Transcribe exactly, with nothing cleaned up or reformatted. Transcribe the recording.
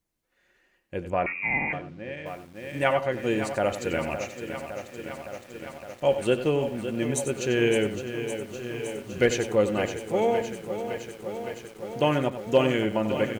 Едва ли не, няма как да изкараш целия мач. Обзето не мисля, че беше кой знае какво. Дони Ван де Бек